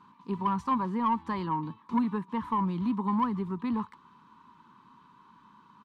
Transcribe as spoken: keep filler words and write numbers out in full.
est pour l'instant basée en Thaïlande, où ils peuvent performer librement et développer leur